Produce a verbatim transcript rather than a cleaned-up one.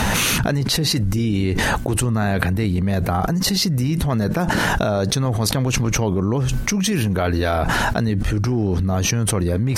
아니 칠십디 구조나야 간데 이메다 아니 칠십디 톤에다 어 저는 호스장 보시고 저걸로 쭉지른 갈이야 아니 뷰루 나션 소리야 믹스